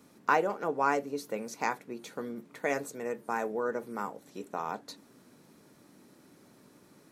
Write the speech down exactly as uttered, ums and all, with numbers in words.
I don't know why these things have to be tr- transmitted by word of mouth, he thought.